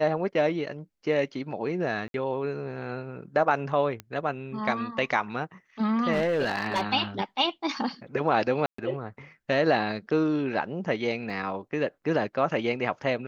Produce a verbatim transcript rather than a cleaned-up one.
Chơi không có chơi gì, anh chơi chỉ mỗi là vô ờ, đá banh thôi, đá banh cầm tay À, cầm á. à, Thế kiểu đá tép, là đá tép. đúng rồi, đúng rồi, đúng rồi. Thế là cứ rảnh thời gian nào cứ là- cứ là có thời gian đi học thêm